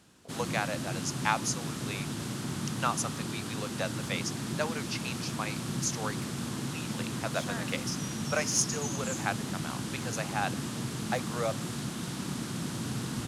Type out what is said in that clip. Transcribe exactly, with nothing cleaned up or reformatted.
look at it. That is absolutely not something we, we looked at in the face. That would have changed my story completely had that sure. been the case. But I still would have had to come out because I had, I grew up